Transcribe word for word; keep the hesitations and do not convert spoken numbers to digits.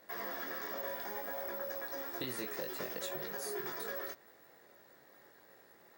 Physical attachments.